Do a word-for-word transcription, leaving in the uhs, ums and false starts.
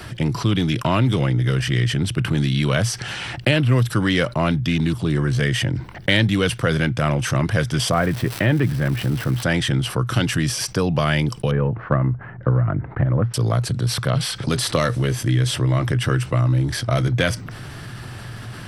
including the ongoing negotiations between the U S and North Korea on denuclearization. And U S President Donald Trump has decided to end exemptions from sanctions for countries still buying oil from Iran. Panelists, a lot to discuss. Let's start with the uh, Sri Lanka church bombings. Uh, the death